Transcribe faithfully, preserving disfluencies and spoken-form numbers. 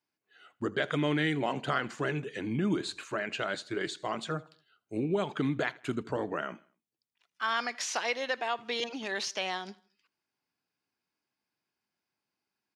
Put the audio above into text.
Rebecca Monet, longtime friend and newest Franchise Today sponsor, welcome back to the program. I'm excited about being here, Stan.